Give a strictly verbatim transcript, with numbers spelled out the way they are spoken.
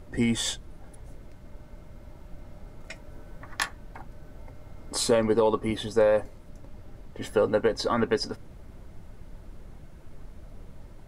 piece. Same with all the pieces there. Just filling the bits on the bits of the